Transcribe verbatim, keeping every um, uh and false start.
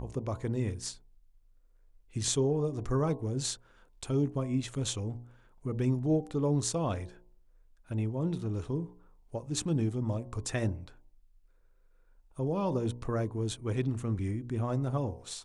of the buccaneers. He saw that the piraguas, towed by each vessel, were being warped alongside, and he wondered a little what this manoeuvre might portend. A while those piraguas were hidden from view behind the hulls.